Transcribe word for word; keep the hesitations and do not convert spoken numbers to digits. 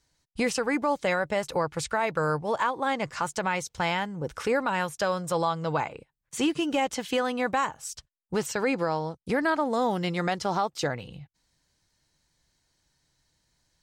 Your Cerebral therapist or prescriber will outline a customized plan with clear milestones along the way, so you can get to feeling your best. With Cerebral, you're not alone in your mental health journey.